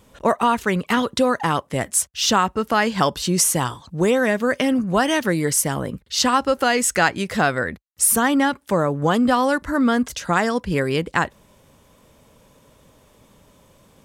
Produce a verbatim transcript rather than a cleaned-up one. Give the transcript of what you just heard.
or offering outdoor outfits, Shopify helps you sell. Wherever and whatever you're selling, Shopify's got you covered. Sign up for a one dollar per month trial period at